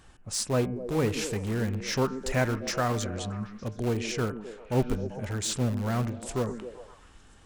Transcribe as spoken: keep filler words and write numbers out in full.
A slight, boyish figure in short, tattered trousers and a boy's shirt opened at her slim, rounded throat.